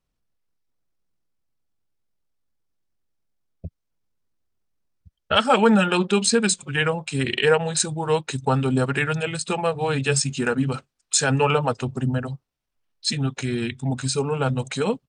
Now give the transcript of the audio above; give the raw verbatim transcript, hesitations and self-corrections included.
Ajá, bueno, en la autopsia descubrieron que era muy seguro que cuando le abrieron el estómago ella siguiera viva. O sea, no la mató primero, sino que como que solo la noqueó